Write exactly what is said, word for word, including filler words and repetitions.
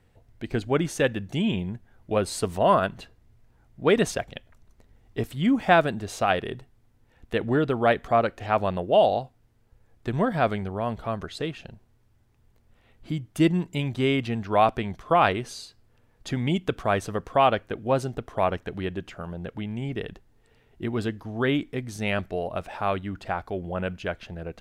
Because what he said to Dean was, Savant, wait a second. If you haven't decided that we're the right product to have on the wall, then we're having the wrong conversation. He didn't engage in dropping price to meet the price of a product that wasn't the product that we had determined that we needed. It was a great example of how you tackle one objection at a